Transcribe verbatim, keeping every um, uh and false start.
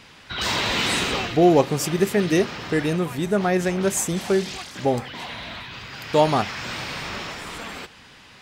Boa, consegui defender, perdendo vida, mas ainda assim foi bom. Toma.